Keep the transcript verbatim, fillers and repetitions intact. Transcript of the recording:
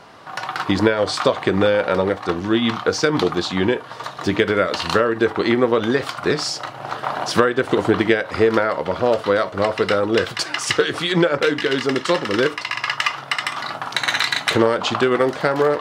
He's now stuck in there, and I'm going to have to reassemble this unit to get it out. It's very difficult. Even if I lift this, it's very difficult for me to get him out of a halfway up and halfway down lift. So if you know who goes on the top of the lift, can I actually do it on camera?